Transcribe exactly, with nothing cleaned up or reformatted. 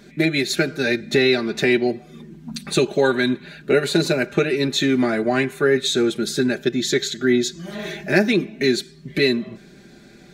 maybe spent the day on the table. So Corvin, but ever since then I put it into my wine fridge, so it's been sitting at fifty-six degrees, and that thing has been